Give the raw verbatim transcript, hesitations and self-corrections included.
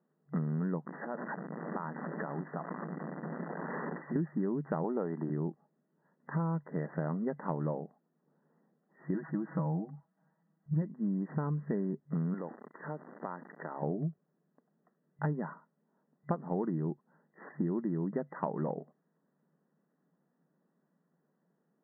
五六七八九十。小小走累了，他騎上一頭驢。小小數一二三四五六七八九。哎呀，不好了，少了一頭驢。